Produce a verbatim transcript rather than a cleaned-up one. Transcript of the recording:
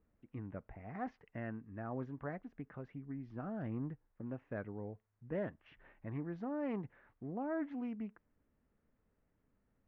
in the past and now is in practice because he resigned from the federal bench. And he resigned largely because